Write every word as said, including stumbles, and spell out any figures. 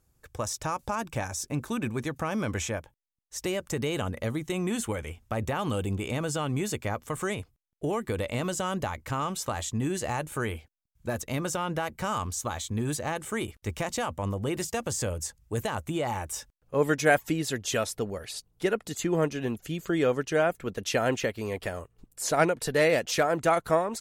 plus top podcasts included with your Prime membership. Stay up to date on everything newsworthy by downloading the Amazon Music app for free or go to amazon.com slash news ad free. That's amazon.com slash news ad free to catch up on the latest episodes without the ads. Overdraft fees are just the worst. Get up to two hundred dollars in fee-free overdraft with the Chime checking account. Sign up today at chime.com